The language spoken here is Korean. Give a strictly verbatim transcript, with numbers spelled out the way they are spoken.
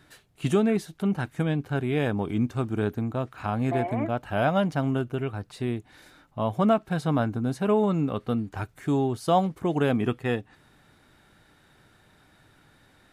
기존에 있었던 다큐멘터리에 뭐 인터뷰라든가 강의라든가 네. 다양한 장르들을 같이 어, 혼합해서 만드는 새로운 어떤 다큐성 프로그램 이렇게